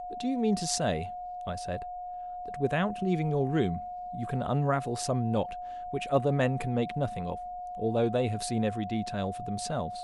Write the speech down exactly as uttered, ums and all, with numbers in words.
"But do you mean to say," I said, "that without leaving your room you can unravel some knot which other men can make nothing of, although they have seen every detail for themselves?"